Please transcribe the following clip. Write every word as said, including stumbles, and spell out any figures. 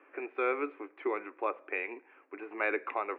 conservers with two hundred plus ping, which has made it kind of